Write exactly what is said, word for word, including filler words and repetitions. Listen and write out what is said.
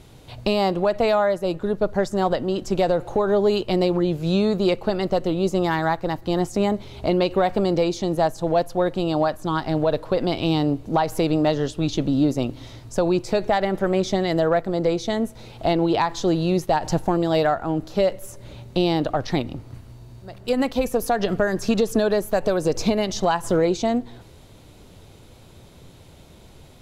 And what they are is a group of personnel that meet together quarterly, and they review the equipment that they're using in Iraq and Afghanistan and make recommendations as to what's working and what's not, and what equipment and life-saving measures we should be using. So we took that information and their recommendations, and we actually used that to formulate our own kits and our training. In the case of Sergeant Burns, he just noticed that there was a ten inch laceration